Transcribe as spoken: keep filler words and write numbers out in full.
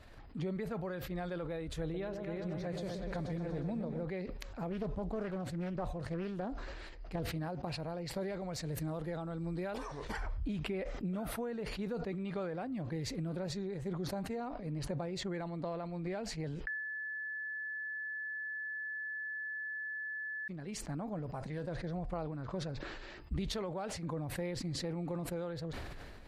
Yo empiezo por el final de lo que ha dicho Elías, que es, nos ha hecho ser campeones del mundo. Creo que ha habido poco reconocimiento a Jorge Vilda, que al final pasará a la historia como el seleccionador que ganó el Mundial y que no fue elegido técnico del año, que en otras circunstancias en este país se hubiera montado la Mundial si el finalista, ¿no? Con lo patriotas que somos para algunas cosas. Dicho lo cual, sin conocer, sin ser un conocedor,